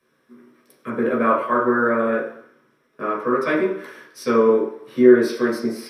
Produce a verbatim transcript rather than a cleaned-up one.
a bit about hardware uh, uh, prototyping. So here is, for instance,